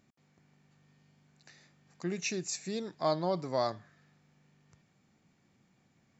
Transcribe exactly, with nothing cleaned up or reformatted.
включить фильм оно два